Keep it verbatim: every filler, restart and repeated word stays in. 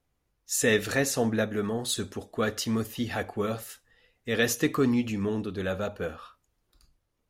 C'est vraisemblablement ce pourquoi Timothy Hackworth est resté connu du monde de la vapeur.